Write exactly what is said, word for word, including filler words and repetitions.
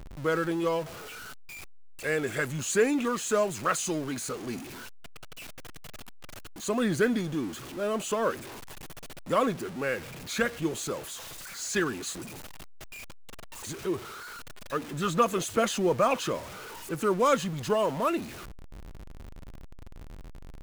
better than y'all? And have you seen yourselves wrestle recently? Some of these indie dudes, man, I'm sorry. Y'all need to, man, check yourselves. Seriously. There's nothing special about y'all. If there was, you'd be drawing money.